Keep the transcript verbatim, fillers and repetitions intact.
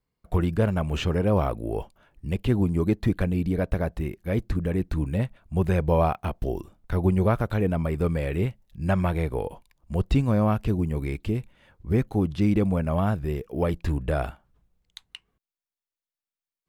Kũringana na mũcorere waguo, nĩ kĩgunyũ gĩtuĩkanĩirie gatagatĩ ga itunda rĩtune mũthemba wa apple. Kagunyũ gaka karĩ na maitho merĩ na magego. Mũting'oe wa kĩgunyũ gĩkĩ wĩkũnjĩire mwena wa thĩ wa itunda.